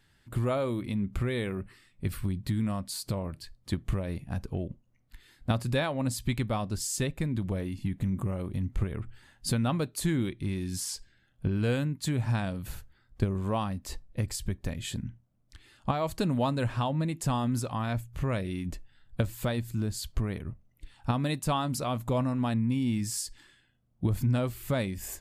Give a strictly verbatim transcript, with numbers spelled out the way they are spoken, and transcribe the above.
grow in prayer if we do not start to pray at all. Now today I want to speak about the second way you can grow in prayer. So number two is learn to have the right expectation. I often wonder how many times I have prayed a faithless prayer. How many times I've gone on my knees with no faith